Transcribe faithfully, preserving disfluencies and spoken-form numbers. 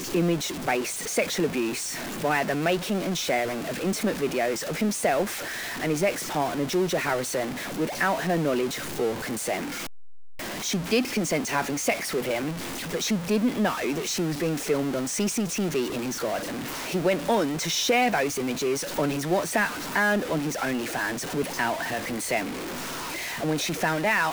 image-based sexual abuse via the making and sharing of intimate videos of himself and his ex-partner Georgia Harrison without her knowledge or consent. She did consent to having sex with him, but she didn't know that she was being filmed on C C T V in his garden. He went on to share those images on his WhatsApp and on his OnlyFans without her consent. And when she found out,